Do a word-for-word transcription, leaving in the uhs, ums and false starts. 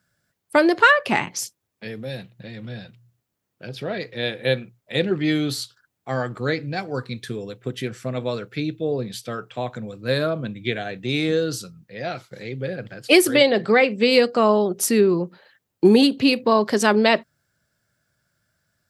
from the podcast. Amen. Amen. That's right. And, and interviews are a great networking tool. They put you in front of other people and you start talking with them and you get ideas. And yeah, amen. That's it's great. Been a great vehicle to meet people, because I've met